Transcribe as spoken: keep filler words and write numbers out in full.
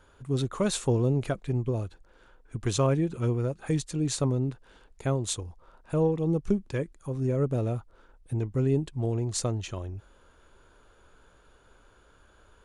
It was a crestfallen Captain Blood who presided over that hastily summoned council held on the poop deck of the Arabella in the brilliant morning sunshine.